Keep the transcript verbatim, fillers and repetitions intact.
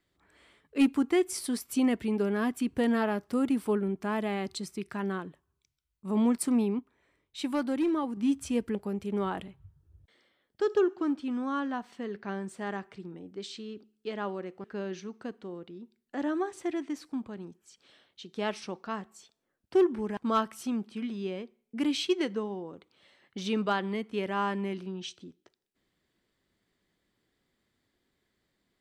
Îi puteți susține prin donații pe naratorii voluntari ai acestui canal. Vă mulțumim și vă dorim audiție în continuare. Totul continua la fel ca în seara crimei, deși era ore că jucătorii rămaseră descumpăniți și chiar șocați. Tulbura Maxim Tullier greșit de două ori. Jean Barnet era neliniștit.